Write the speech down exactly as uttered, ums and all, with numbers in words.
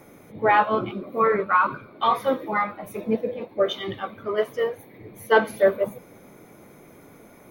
gravel, and quarry rock also form a significant portion of Callista's subsurface